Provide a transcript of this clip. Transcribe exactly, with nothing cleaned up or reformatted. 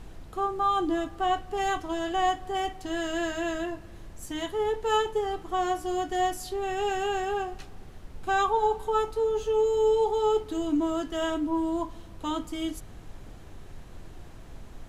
Comment ne pas perdre la tête, serrée par des bras audacieux, car on croit toujours aux doux mots d'amour quand ils